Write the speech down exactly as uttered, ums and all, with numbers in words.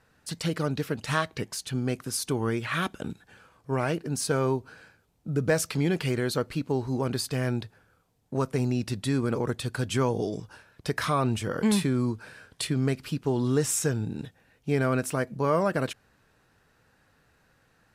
to take on different tactics to make the story happen, right? And so the best communicators are people who understand what they need to do in order to cajole, to conjure, mm. to to make people listen, you know, and it's like, well, I got to